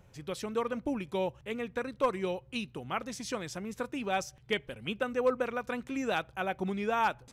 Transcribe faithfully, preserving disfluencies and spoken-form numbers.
situación de orden público en el territorio y tomar decisiones administrativas que permitan devolver la tranquilidad a la comunidad.